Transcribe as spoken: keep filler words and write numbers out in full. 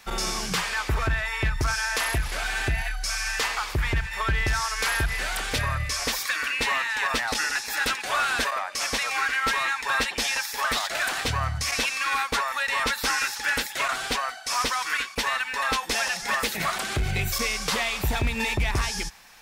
And I put a in front of that. I spin and put it on the map. Stepping out, I tell them what. If they wondering, I'm about to get a fresh cut. And you know I rock with Arizona's best, yeah. R O B, let them know where the best from. They said, Jay, tell me nigga how you